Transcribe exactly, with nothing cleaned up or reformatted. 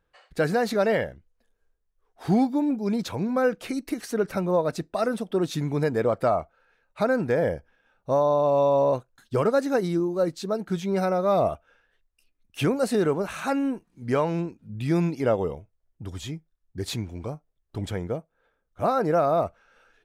자, 지난 시간에 후금군이 정말 케이티엑스를 탄 것과 같이 빠른 속도로 진군해 내려왔다 하는데 어, 여러 가지가 이유가 있지만 그 중에 하나가 기억나세요 여러분? 한명륜이라고요. 누구지? 내 친구인가? 동창인가? 가 아니라